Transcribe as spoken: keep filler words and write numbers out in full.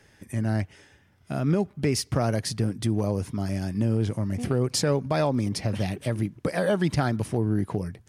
And I, uh, milk-based products don't do well with my uh, nose or my throat. So by all means, have that every every time before we record.